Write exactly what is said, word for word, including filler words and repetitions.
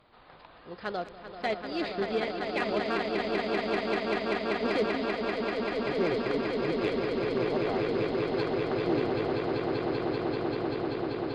我们看到在第一时间亚伯他不信